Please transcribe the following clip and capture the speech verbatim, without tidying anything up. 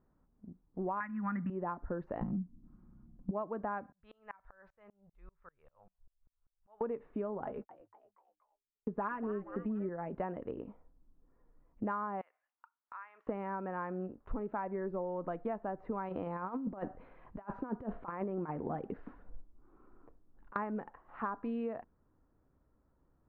Why do you want to be that person? What would that being that person do for you? What would it feel like? Because that needs to be your identity. Not, I am Sam and I'm twenty-five years old. Like, yes, that's who I am, but that's not defining my life. I'm happy